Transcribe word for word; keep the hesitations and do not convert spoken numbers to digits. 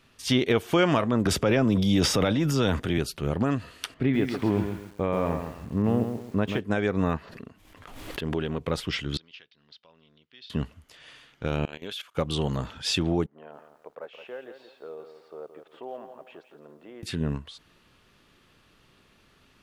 эф эм. Армен Гаспарян и Гия Саралидзе. Приветствую, Армен. Приветствую. А, ну, начать, наверное, тем более мы прослушали в замечательном исполнении песню Иосифа Кобзона. Сегодня попрощались с певцом, общественным деятелем,